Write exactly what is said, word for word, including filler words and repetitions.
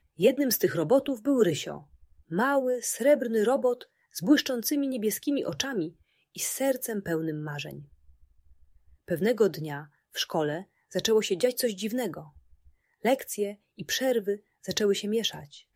Jednym z tych robotów był Rysio. Mały, srebrny robot z błyszczącymi niebieskimi oczami i z sercem pełnym marzeń. Pewnego dnia w szkole zaczęło się dziać coś dziwnego. Lekcje i przerwy zaczęły się mieszać,